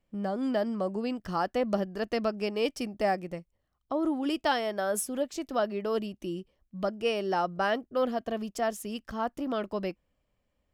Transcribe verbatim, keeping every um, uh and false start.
ನಂಗ್ ನನ್ ಮಗುವಿನ್ ಖಾತೆ ಭದ್ರತೆ ಬಗ್ಗೆನೇ ಚಿಂತೆ ಆಗಿದೆ. ಅವ್ರ್ ಉಳಿತಾಯನ ಸುರಕ್ಷಿತ್ವಾಗ್ ಇಡೋ ರೀತಿ ಬಗ್ಗೆಯೆಲ್ಲ ಬ್ಯಾಂಕ್ನೋರ್ ಹತ್ರ ವಿಚಾರ್ಸಿ ಖಾತ್ರಿ ಮಾಡ್ಕೋಬೇಕು.